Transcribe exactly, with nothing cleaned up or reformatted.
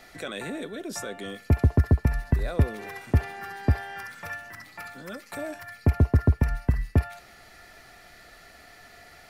Kind of hit. Wait a second. Yo. Okay.